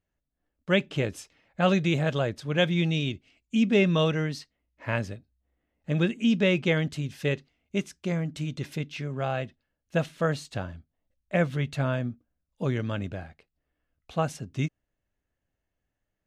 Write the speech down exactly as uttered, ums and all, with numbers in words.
Brake kits, L E D headlights, whatever you need, eBay Motors has it. And with eBay Guaranteed Fit, it's guaranteed to fit your ride the first time, every time, or your money back. Plus, a deep